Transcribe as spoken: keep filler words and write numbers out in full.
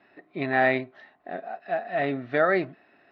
in a, a, a very